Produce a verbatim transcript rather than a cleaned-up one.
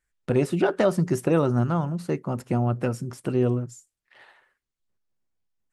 Preço de hotel cinco estrelas, né? Não, não sei quanto que é um hotel cinco estrelas.